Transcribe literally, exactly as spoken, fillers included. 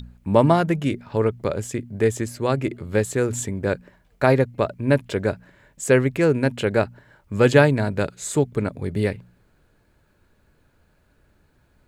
ꯃꯃꯥꯗꯒꯤ ꯍꯧꯔꯛꯄ ꯑꯁꯤ ꯗꯦꯁꯤꯁ꯭ꯋꯥꯒꯤ ꯚꯦꯁꯦꯜꯁꯤꯡꯗ ꯀꯥꯏꯔꯛꯄ ꯅꯠꯇ꯭ꯔꯒ ꯁꯔꯚꯤꯀꯦꯜ ꯅꯠꯇ꯭ꯔꯒ ꯚꯥꯖꯥꯏꯅꯥꯗ ꯁꯣꯛꯄꯅ ꯑꯣꯏꯕ ꯌꯥꯏ꯫